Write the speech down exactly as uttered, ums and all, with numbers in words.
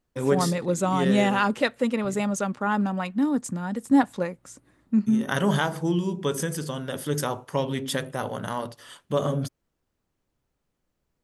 Which, it was on. Yeah, yeah, I kept thinking it was Amazon Prime, and I'm like, no, it's not. It's Netflix. Hmm. yeah. I don't have Hulu, but since it's on Netflix, I'll probably check that one out. But um,